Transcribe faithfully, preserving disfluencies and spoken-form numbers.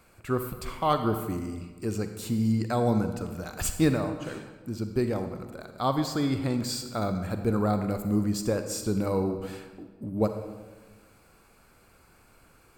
Drift photography is a key element of that, you know. Sure. There's a big element of that. Obviously, Hanks um, had been around enough movie sets to know what